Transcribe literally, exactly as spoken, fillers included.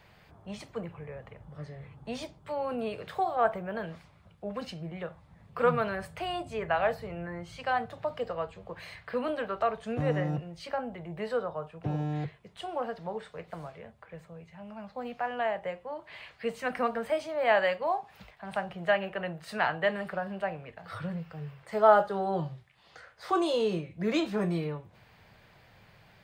이십 분이 걸려야 돼요. 맞아요. 이십 분이 초과가 되면은 오 분씩 밀려. 그러면은 음. 스테이지에 나갈 수 있는 시간이 촉박해져가지고 그분들도 따로 준비해야 되는 음. 시간들이 늦어져가지고 음. 충고를 사실 먹을 수가 있단 말이에요. 그래서 이제 항상 손이 빨라야 되고 그렇지만 그만큼 세심해야 되고 항상 긴장의 끈을 늦추면 안 되는 그런 현장입니다. 그러니까요. 제가 좀 손이 느린 편이에요.